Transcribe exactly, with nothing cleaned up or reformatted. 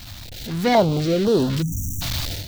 Väljelig